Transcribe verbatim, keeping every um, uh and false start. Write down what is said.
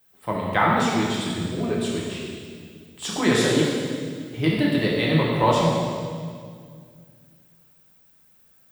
fra min gamle Switch til min OLED Switch, så kunne jeg så ikke hente det der Animal Crossing